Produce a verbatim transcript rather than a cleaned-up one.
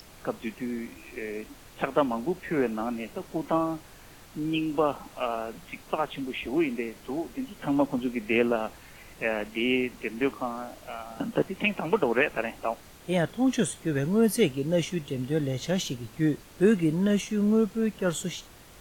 갑주주 작다 망부 표현나네 또 고단 닝바 직파 친구 쇼인데 또 진짜 상마 건조기 데라 데 뎀도카 안타티 생 상부 도래 다래 또 야 통주스 그 외모제기 나슈 뎀도 레샤시기 그 여기 나슈 물부 결수